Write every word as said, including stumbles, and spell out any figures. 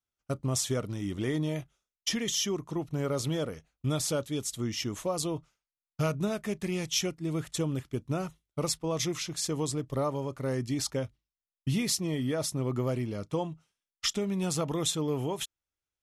Атмосферные явления, чересчур крупные размеры на соответствующую фазу, однако три отчетливых темных пятна, расположившихся возле правого края диска, яснее ясного говорили о том, что меня забросило вовсе